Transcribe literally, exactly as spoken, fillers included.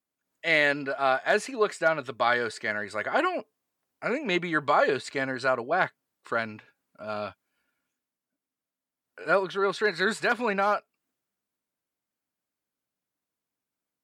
And uh, as he looks down at the bioscanner, he's like, I don't, I think maybe your bioscanner's out of whack, friend. Uh, that looks real strange. There's definitely not